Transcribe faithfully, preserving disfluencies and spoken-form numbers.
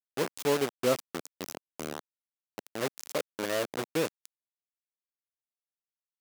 What sort of justice is it? What such man is this?